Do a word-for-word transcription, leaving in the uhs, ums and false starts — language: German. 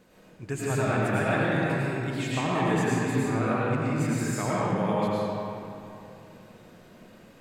Und das war dann mein zweiter Gedanke. Ich spare mir das jetzt mal in dieses Soundboard.